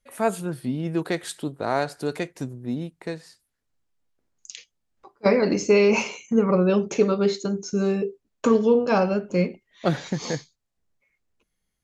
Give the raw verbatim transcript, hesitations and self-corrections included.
O que é que fazes da vida? O que é que estudaste? A que é que te dedicas? Ok, olha, isso é, na verdade, é um tema bastante prolongado até.